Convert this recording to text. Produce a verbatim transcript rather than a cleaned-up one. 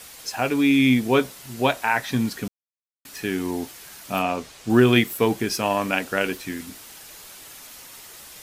is how do we, what, what actions can we take to uh, really focus on that gratitude?